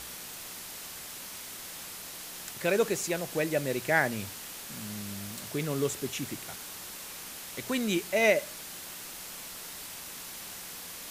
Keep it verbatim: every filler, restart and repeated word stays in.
Credo che siano quelli americani, mm, qui non lo specifica. E quindi è